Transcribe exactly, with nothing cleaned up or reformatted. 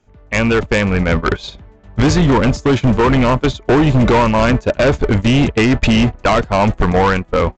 and their family members. Visit your installation voting office, or you can go online to f v a p dot com for more info.